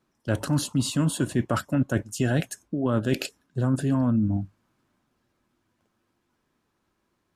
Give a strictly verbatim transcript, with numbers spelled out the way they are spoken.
La transmission se fait par contact direct ou avec l'environnement.